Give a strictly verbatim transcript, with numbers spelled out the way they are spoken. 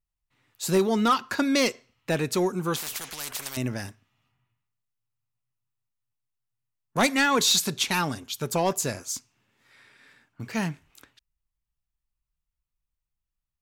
So they will not commit that it's Orton versus Triple H in the main event. Right now, it's just a challenge. That's all it says. Okay.